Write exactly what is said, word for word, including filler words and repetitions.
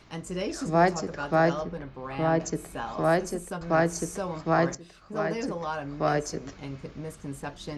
Хватит, хватит, хватит, хватит, хватит, хватит, хватит, хватит.